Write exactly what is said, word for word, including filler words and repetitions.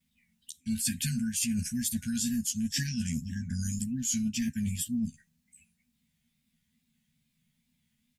In September, she enforced the president's neutrality order during the Russo-Japanese War.